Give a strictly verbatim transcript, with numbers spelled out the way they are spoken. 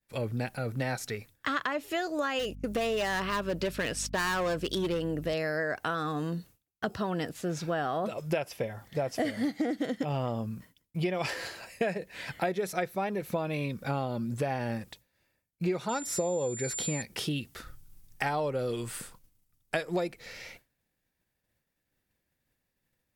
of na- of nasty. I, I feel like they uh, have a different style of eating their um, opponents as well. That's fair. That's fair. um, you know, I just I find it funny um, that you know Han Solo just can't keep out of uh, like.